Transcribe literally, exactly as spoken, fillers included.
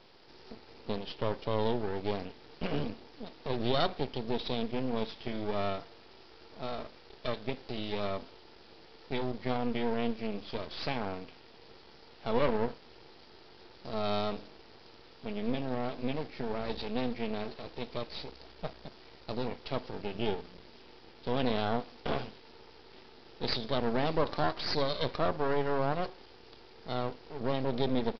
and it starts all over again. uh, the object of this engine was to uh, uh, uh, get the, uh, the old John Deere engine's uh, sound. However, uh, when you miniaturize an engine, I, I think that's a little tougher to do. So anyhow, this has got a Randall Cox uh, a carburetor on it. Uh, Randall gave me the